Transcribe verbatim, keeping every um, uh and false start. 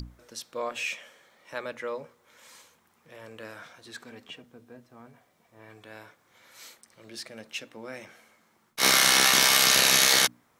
This Bosch hammer drill, and uh, I just got to chip a bit on, and uh, I'm just going to chip away.